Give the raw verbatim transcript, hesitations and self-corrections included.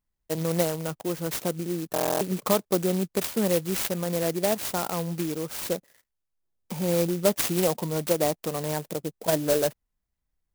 non è una cosa stabilita. Il corpo di ogni persona reagisce in maniera diversa a un virus e il vaccino, come ho già detto, non è altro che quello.